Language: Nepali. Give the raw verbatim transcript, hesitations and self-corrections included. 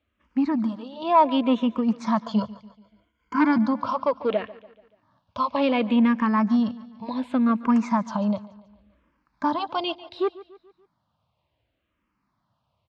मेरो धेरै अघिदेखिको इच्छा थियो, तर दुःखको कुरा तपाईलाई दिनका लागि मसँग पैसा छैन। तरै पनि के